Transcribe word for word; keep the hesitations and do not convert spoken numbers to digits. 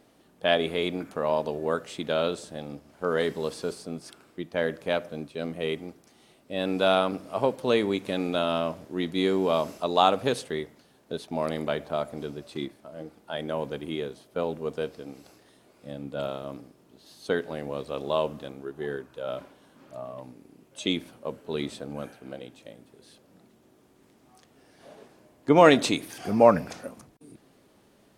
Patty Hayden for all the work she does, and her able assistants, retired Captain Jim Hayden. And um, hopefully we can uh, review uh, a lot of history this morning by talking to the chief. I, I know that he is filled with it, and, and um, certainly was a loved and revered uh, um, chief of police and went through many changes. Good morning, Chief. Good morning.